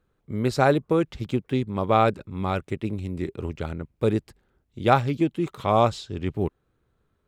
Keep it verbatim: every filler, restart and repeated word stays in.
مثال پٲٹھۍ ہیٚکِو تُہۍ مواد مارکیٹنگ ہٕنٛدِ رجحانہٕ پٔرِتھ، یا ہیٚکِو تُہۍ خاص رپورٹ